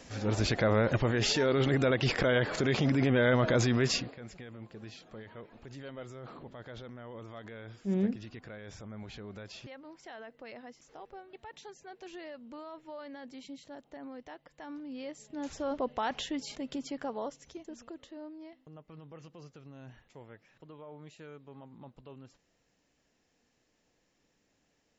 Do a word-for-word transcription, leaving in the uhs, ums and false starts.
Bardzo ciekawe opowieści o różnych dalekich krajach, w których nigdy nie miałem okazji być. Chętnie bym kiedyś pojechał. Podziwiam bardzo chłopaka, że miał odwagę w mm. takie dzikie kraje samemu się udać. Ja bym chciała tak pojechać stopem. Nie patrząc na to, że była wojna dziesięć lat temu i tak tam jest na co popatrzeć. Takie ciekawostki zaskoczyły mnie. Na pewno bardzo pozytywny człowiek. Podobało mi się, bo mam, mam podobny